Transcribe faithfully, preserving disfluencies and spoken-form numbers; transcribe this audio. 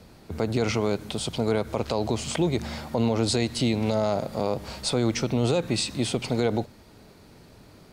Поддерживает, собственно говоря, портал госуслуги. Он может зайти на свою учетную запись и, собственно говоря, буквально